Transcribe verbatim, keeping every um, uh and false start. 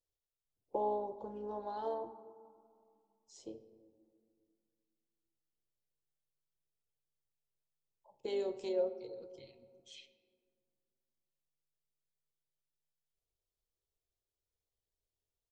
O con mi mamá, sí. Ok, ok, ok, ok.